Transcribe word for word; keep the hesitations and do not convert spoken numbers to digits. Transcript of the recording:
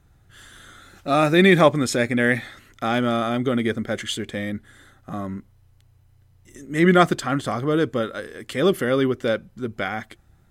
Uh, they need help in the secondary. I'm uh, I'm going to get them Patrick Surtain. Um, maybe not the time to talk about it, but uh, Caleb Farley with that the back